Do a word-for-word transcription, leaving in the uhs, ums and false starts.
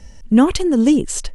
Not in the least.